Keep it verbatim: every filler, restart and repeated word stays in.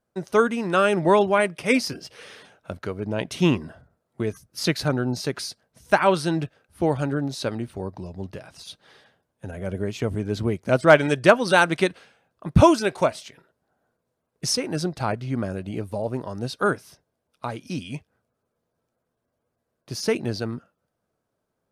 thirty-nine worldwide cases of COVID nineteen, with six hundred six thousand four hundred seventy-four global deaths. And I got a great show for you this week. That's right. In the Devil's Advocate, I'm posing a question. Is Satanism tied to humanity evolving on this earth? that is, does Satanism